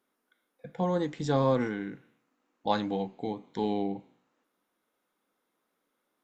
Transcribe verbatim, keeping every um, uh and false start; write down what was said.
페퍼로니 피자를 많이 먹었고 또